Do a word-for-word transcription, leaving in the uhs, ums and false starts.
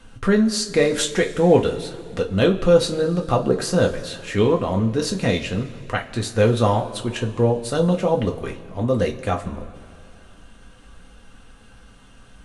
Prince gave strict orders that no person in the public service should, on this occasion, practice those arts which had brought so much obloquy on the late government.